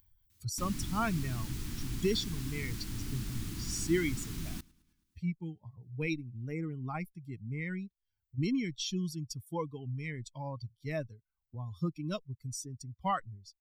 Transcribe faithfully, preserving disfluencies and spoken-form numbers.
For some time now, traditional marriage has been under serious attack. People are waiting later in life to get married. Many are choosing to forego marriage altogether while hooking up with consenting partners.